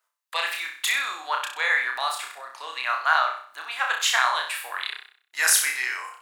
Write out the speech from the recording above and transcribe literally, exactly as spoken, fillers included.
But if you do want to wear your monster porn clothing out loud, then we have a challenge for you. Yes, we do.